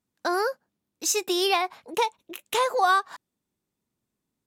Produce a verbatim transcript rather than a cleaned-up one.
嗯，是敌人，开开火！